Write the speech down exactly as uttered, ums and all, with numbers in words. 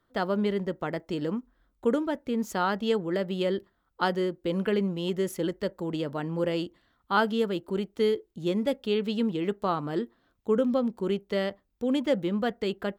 தவமிருந்து படத்திலும், குடும்பத்தின் சாதிய உளவியல், அது பெண்களின் மீது செலுத்தக்கூடிய வன்முறை, ஆகியவை குறித்து, எந்தக் கேள்வியும் எழுப்பாமல், குடும்பம் குறித்த, புனித பிம்பத்தை கட்.